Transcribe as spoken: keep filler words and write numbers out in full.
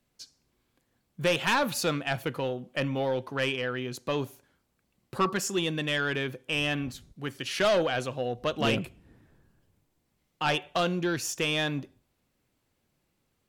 they have some ethical and moral gray areas, both purposely in the narrative and with the show as a whole. But like, yeah. I understand